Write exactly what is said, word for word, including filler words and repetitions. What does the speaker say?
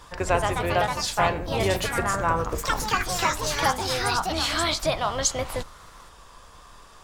gesagt, sie will, dass Sven ihren Spitznamen bekommt. Ich kann es nicht verstehen, warum ich Schnitzel.